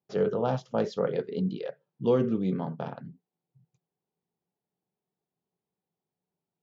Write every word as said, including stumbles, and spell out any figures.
The last Viceroy of India, Lord Louis Mountbatten.